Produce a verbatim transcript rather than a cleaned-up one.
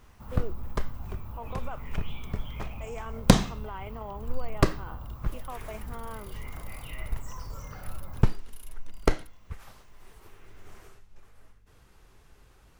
คือเขาก็แบบพยายามจะทำร้ายน้องด้วยอะค่ะที่เข้าไปห้าม